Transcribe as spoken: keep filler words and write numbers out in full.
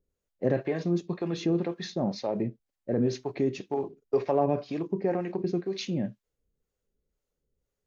Era apenas mesmo porque eu não tinha outra opção, sabe? Era mesmo porque, tipo, eu falava aquilo porque era a única opção que eu tinha.